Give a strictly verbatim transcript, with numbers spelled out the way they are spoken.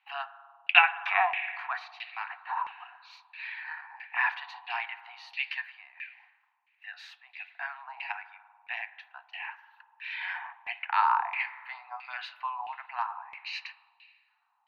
The, again, question my powers. After tonight, if they speak of you, they'll speak of only how you begged for death. And I, being a merciful Lord obliged,